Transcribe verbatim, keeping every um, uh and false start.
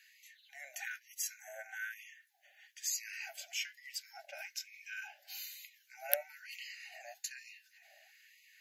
tablets, and then uh, just uh, have some sugar, get some hot bites, and uh, I'm on my way. And I tell you,